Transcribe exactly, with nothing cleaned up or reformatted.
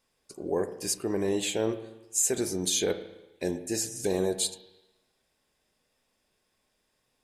Work discrimination, citizenship, and disadvantaged